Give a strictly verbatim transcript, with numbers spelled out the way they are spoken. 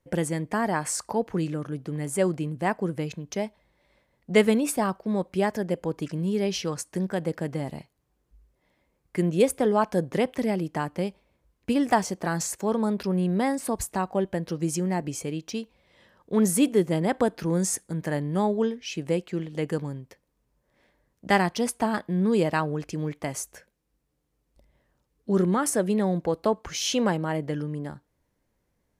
prezentarea scopurilor lui Dumnezeu din veacuri veșnice, devenise acum o piatră de potignire și o stâncă de cădere. Când este luată drept realitate, pilda se transformă într-un imens obstacol pentru viziunea bisericii, un zid de nepătruns între noul și vechiul legământ. Dar acesta nu era ultimul test. Urma să vină un potop și mai mare de lumină.